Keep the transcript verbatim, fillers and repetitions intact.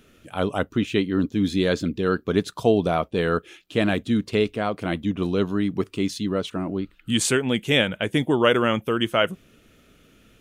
I, I appreciate your enthusiasm, Derek, but it's cold out there. Can I do takeout? Can I do delivery with K C Restaurant Week? You certainly can. I think we're right around thirty-five